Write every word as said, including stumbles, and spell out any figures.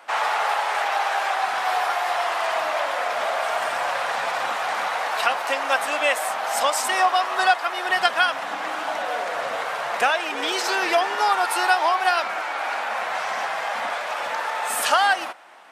キャプテンがツーベース、そしてよばん村上宗隆、だいにじゅうよんごうのツーランホームラン。さあ